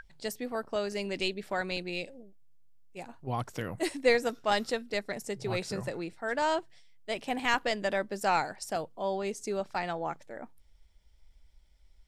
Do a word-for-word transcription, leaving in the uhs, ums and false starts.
just before closing, the day before maybe. Yeah. Walk through. There's a bunch of different situations that we've heard of that can happen that are bizarre. So always do a final walkthrough.